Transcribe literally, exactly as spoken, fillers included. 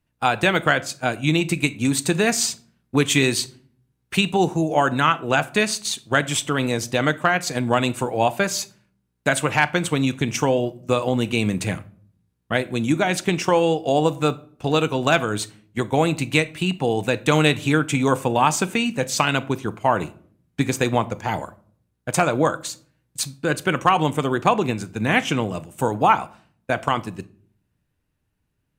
Uh, Democrats, uh, you need to get used to this, which is people who are not leftists registering as Democrats and running for office. That's what happens when you control the only game in town, right? When you guys control all of the political levers, you're going to get people that don't adhere to your philosophy that sign up with your party because they want the power. That's how that works. It's, that's been a problem for the Republicans at the national level for a while. That prompted the